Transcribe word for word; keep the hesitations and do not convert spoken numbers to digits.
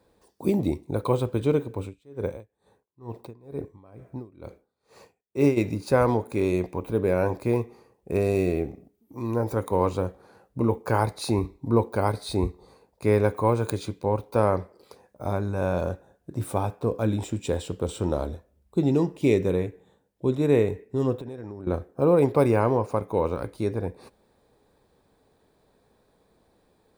Quindi la cosa peggiore che può succedere è non ottenere mai nulla. E diciamo che potrebbe anche eh, un'altra cosa, bloccarci, bloccarci, che è la cosa che ci porta al, di fatto all'insuccesso personale. Quindi non chiedere vuol dire non ottenere nulla. Allora impariamo a far cosa? A chiedere.